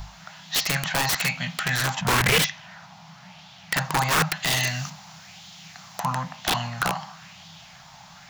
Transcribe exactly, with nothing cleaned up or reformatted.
steamed rice cake with preserved radish, tempoyak, and pulut panggang.